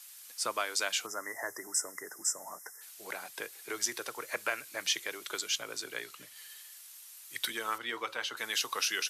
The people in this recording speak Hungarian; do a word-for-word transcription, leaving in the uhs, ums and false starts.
szabályozáshoz, ami heti huszonkét-huszonhat órát rögzített, akkor ebben nem sikerült közös nevezőre jutni. Itt ugye a riogatások ennél sokkal súlyos